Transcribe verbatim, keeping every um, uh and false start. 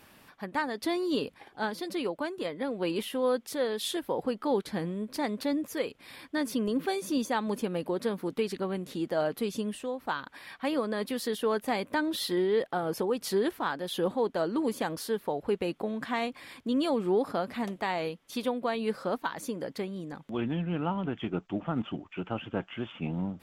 很大的争议，呃，甚至有观点认为说这是否会构成战争罪？那请您分析一下目前美国政府对这个问题的最新说法，还有呢，就是说在当时呃所谓执法的时候的录像是否会被公开？您又如何看待其中关于合法性的争议呢？委内瑞拉的这个毒贩组织，它是在执行